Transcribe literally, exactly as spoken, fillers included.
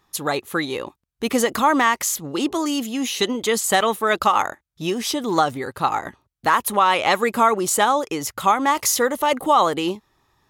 It's right for you. Because at CarMax, we believe you shouldn't just settle for a car. You should love your car. That's why every car we sell is CarMax certified quality